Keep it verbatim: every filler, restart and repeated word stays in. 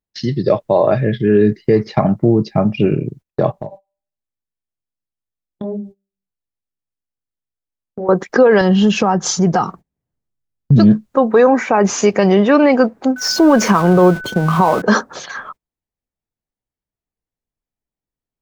漆比较好啊，还是贴墙布、墙纸比较好？嗯，我个人是刷漆的，就嗯，都不用刷漆，感觉就那个素墙都挺好的。